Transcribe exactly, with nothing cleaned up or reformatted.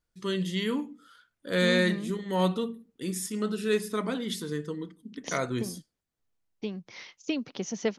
expandiu é, de Uhum. um modo em cima dos direitos trabalhistas, né? Então, muito complicado Sim. isso. Sim, sim, porque se você